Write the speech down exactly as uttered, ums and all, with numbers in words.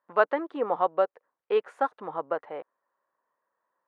وطن کی محبت ایک سخت محبت ہے۔